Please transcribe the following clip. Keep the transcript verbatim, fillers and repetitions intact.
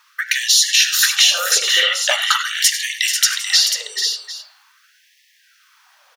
Science fiction and community identities.